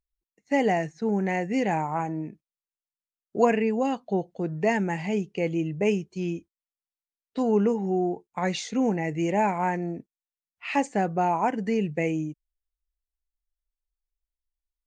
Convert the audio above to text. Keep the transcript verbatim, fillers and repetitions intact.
ثلاثون ذراعا، والرواق قدام هيكل البيت طوله عشرون ذراعا حسب عرض البيت.